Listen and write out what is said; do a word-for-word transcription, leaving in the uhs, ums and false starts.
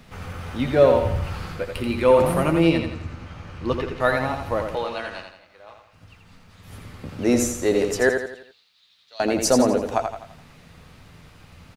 You go, but can you go in front of me and look at the parking lot before I pull in there and then get out? These idiots here. So I need someone to park.